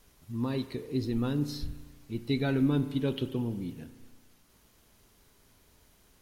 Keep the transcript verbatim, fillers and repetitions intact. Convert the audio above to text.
Mike Hesemans est également pilote automobile.